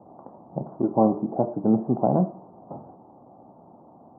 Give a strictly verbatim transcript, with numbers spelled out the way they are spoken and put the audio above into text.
Next we're going to test with the mission planner.